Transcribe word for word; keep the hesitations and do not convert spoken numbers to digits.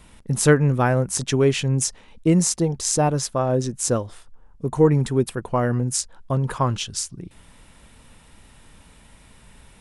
In certain violent situations, instinct satisfies itself, according to its requirements, unconsciously.